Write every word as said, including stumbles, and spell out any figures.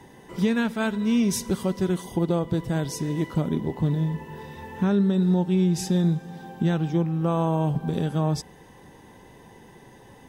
یه نفر نیست به خاطر خدا بترسه یه کاری بکنه. هل من مغیث یرجو الله به اغاث